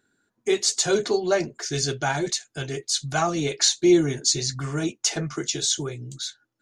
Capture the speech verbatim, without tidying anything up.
Its total length is about and its valley experiences great temperature swings.